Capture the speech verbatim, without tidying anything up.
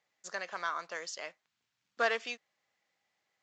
is going to come out on Thursday. But if you